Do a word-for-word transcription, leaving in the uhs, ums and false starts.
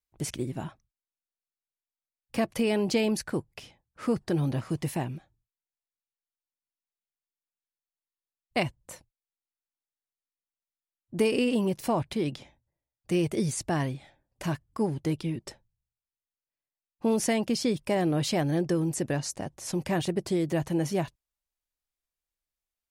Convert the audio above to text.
beskriva. Kapten James Cook, sjuttonhundrasjuttiofem. ett. Det är inget fartyg. Det är ett isberg. Tack gode Gud. Hon sänker kikaren och känner en duns i bröstet som kanske betyder att hennes hjärta